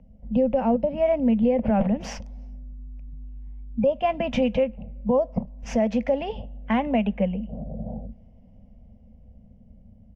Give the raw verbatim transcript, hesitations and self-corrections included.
due to outer ear and mid ear problems. They can be treated both surgically and medically.